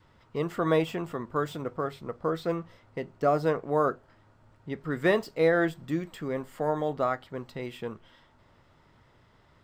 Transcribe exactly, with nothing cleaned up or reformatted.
information from person to person to person. It doesn't work. It prevents errors due to informal documentation.